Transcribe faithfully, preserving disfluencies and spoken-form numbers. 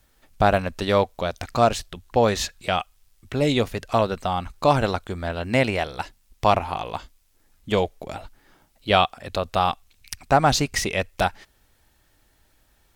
pärjännyttä joukkuetta karsittu pois ja playoffit aloitetaan kaksikymmentäneljä parhaalla joukkueella. Ja, ja tota, tämä siksi, että